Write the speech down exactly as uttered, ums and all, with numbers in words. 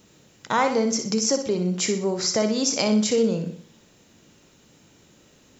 I learnt discipline through both studies and training